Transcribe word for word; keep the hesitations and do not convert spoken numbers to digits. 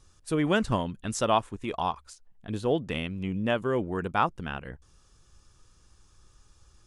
So he went home and set off with the ox, and his old dame knew never a word about the matter.